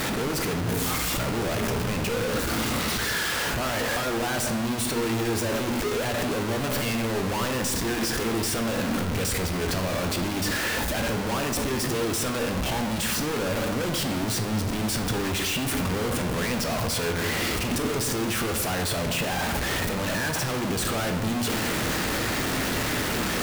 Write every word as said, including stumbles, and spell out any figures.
It was good. Uh, we liked it. We enjoyed it. All right, our last news story here is that at the eleventh Annual Wine and Spirits Daily Summit, and I guess because we were talking about R T Ds, at the Wine and Spirits Daily Summit in Palm Beach, Florida, Greg Hughes, who's Beam Suntory's Chief Growth and Brands Officer, he took the stage for a fireside chat. And when asked how he described Beam's